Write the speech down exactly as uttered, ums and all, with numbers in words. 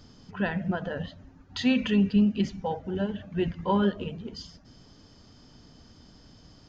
Grandmother, tea drinking is popular with all ages.